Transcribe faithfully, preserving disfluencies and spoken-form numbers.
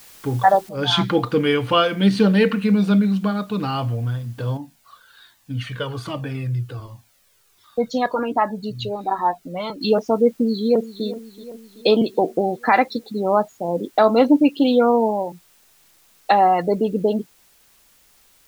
Pouco. Assisti Maratonava. pouco também. Eu, fa- eu mencionei porque meus amigos maratonavam, né? Então, a gente ficava sabendo e tal. Você tinha comentado de Two and a Half Men, e eu só desses dias que ele, o, o cara que criou a série é o mesmo que criou é, The Big Bang